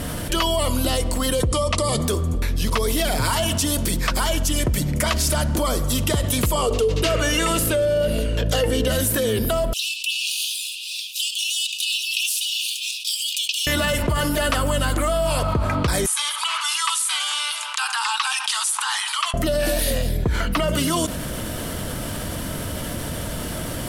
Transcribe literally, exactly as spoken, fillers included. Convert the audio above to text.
Do I'm like with a go-go-do. You go here, I G P, I G P. Catch that boy, you get the photo. W say, evidence say, no. Like bandana when I grow up. I said, no be you say, that I like your style. No play, no be you.